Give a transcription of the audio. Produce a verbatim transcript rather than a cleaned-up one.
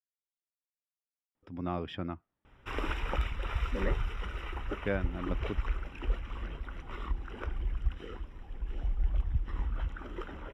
התמונה הראשונה. באמת? כן, אני מתחיל.